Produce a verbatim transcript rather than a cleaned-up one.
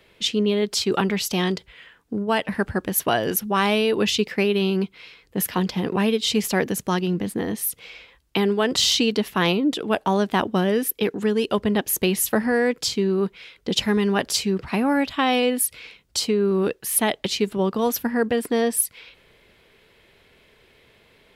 She needed to understand what her purpose was. Why was she creating this content? Why did she start this blogging business? And once she defined what all of that was, it really opened up space for her to determine what to prioritize, to set achievable goals for her business.